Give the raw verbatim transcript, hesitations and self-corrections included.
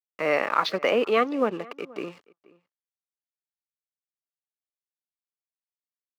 آآ عشر دقايق يعني والّا ك قد إيه؟